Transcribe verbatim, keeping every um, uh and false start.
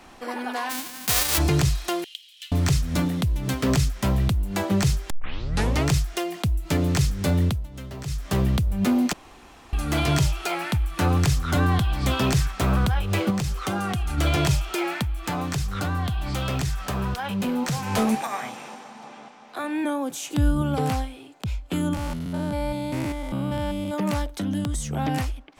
You like, you like, you like to lose, right?